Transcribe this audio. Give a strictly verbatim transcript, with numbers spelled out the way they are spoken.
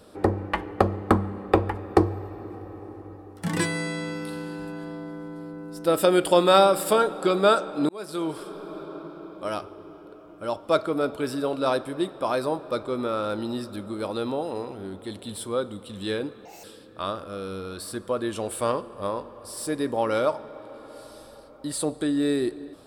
C'est un fameux trois mâts, fin comme un oiseau. Voilà. Alors pas comme un président de la République, par exemple, pas comme un ministre du gouvernement, hein, quel qu'il soit, d'où qu'il vienne. Hein, euh, c'est pas des gens fins, hein, c'est des branleurs. Ils sont payés